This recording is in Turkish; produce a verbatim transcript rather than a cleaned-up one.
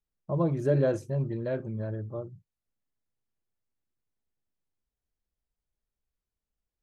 Ama güzel ya, eskiden dinlerdim yani.